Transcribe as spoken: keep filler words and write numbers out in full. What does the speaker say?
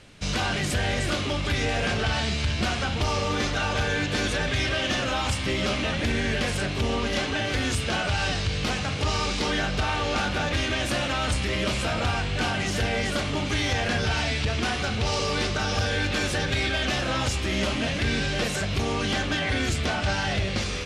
Kari seisot mun vierelläin, näitä poluita löytyy se viimeinen rasti, jonne yhdessä kuljemme ystävän. Näitä polkuja tallata viimeisen asti, jossa rakkaani seisot mun vierelläin. Ja näitä poluita löytyy se viimeinen rasti, jonne yhdessä kuljemme ystävän.